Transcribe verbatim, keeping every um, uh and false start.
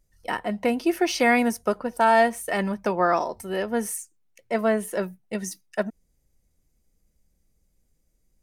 Yeah, and thank you for sharing this book with us and with the world. It was it was a it was a